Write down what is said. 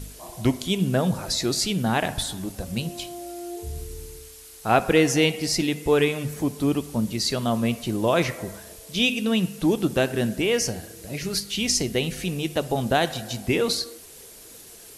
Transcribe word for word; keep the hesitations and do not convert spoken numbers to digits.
do que não raciocinar absolutamente. Apresente-se-lhe, porém, um futuro condicionalmente lógico, digno em tudo da grandeza, da justiça e da infinita bondade de Deus,